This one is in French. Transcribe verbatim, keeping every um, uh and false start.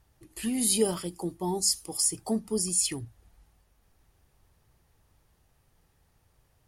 Plusieurs récompenses pour ses compositions.